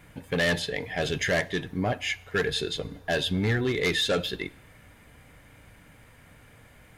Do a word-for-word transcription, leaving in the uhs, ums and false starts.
financing has attracted much criticism as merely a subsidy.